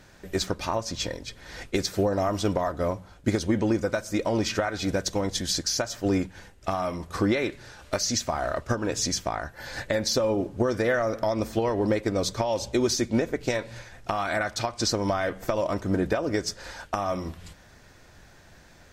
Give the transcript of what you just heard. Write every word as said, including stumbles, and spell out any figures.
is for policy change. It's for an arms embargo because we believe that that's the only strategy that's going to successfully um, create a ceasefire, a permanent ceasefire. And so we're there on, on the floor. We're making those calls. It was significant, uh, and I've talked to some of my fellow uncommitted delegates. Um,